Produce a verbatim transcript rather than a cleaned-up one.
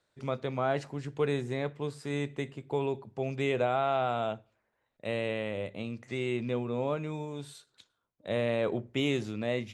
matemáticos de, por exemplo, você ter que colo- ponderar é, entre neurônios é, o peso, né?